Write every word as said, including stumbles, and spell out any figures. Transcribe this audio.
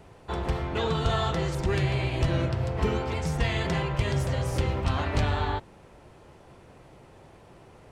No love is greater. Who can stand against us if our God?